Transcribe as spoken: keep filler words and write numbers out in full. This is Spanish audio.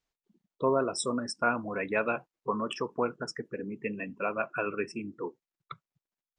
Toda la zona está amurallada con ocho puertas que permiten la entrada al recinto.